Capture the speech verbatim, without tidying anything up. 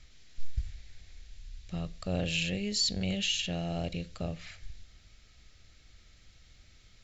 покажи смешариков